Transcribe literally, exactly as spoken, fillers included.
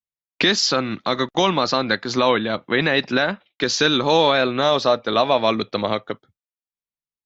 Kes on aga kolmas andekas laulja või näitleja, kes sel hooajal näosaate lava vallutama hakkab?